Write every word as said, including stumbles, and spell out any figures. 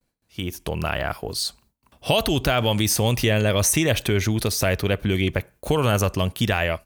hét tonnájához. Hatótávban viszont jelenleg a széles törzsű utasszállító repülőgépek koronázatlan királya